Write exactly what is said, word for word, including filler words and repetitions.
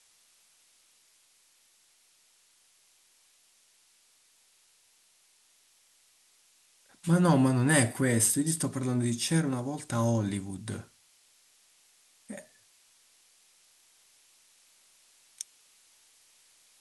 Ma no, ma non è questo. Io ti sto parlando di C'era una volta a Hollywood. Eh,